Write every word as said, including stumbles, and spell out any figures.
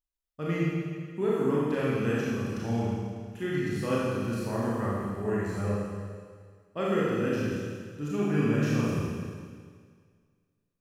I mean, whoever wrote down the legend of the tongue clearly decided that this farmer craft was boring as hell. I've read the legend. There's no real mention of them.